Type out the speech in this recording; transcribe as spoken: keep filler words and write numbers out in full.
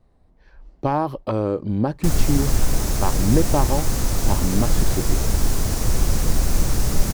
par euh, ma culture, par mes parents, par ma société.